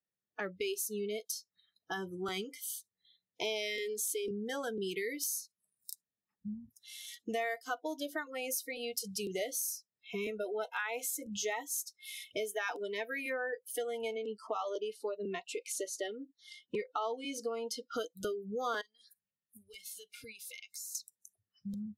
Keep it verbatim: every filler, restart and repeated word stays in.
our base unit of length and say millimeters. There are a couple different ways for you to do this, okay? But what I suggest is that whenever you're filling in an equality for the metric system, you're always going to put the one with the prefix. Mm-hmm.